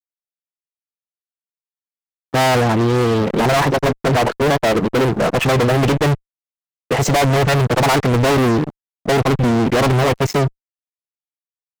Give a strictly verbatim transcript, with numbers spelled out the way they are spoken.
آه، يعني يعني أنا واحد أصلًا باشجع برشلونة، فبالنسبة لي الماتش ده هيبقى مهم جدًا، بحيث بقى إن هو فاهم أنت طبعًا عارف إن الدوري الدوري خلاص بي بيقرب إن هو يتحسم.